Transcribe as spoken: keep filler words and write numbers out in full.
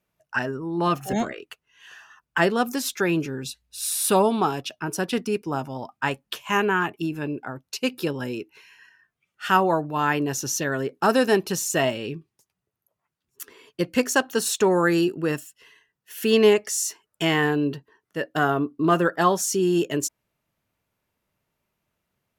I loved The Break. I love The Strangers so much on such a deep level. I cannot even articulate how or why necessarily, other than to say it picks up the story with Phoenix and the um, Mother Elsie and